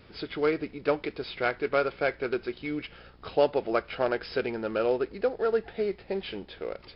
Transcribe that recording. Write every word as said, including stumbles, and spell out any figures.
in such a way that you don't get distracted by the fact that it's a huge clump of electronics sitting in the middle, that you don't really pay attention to it.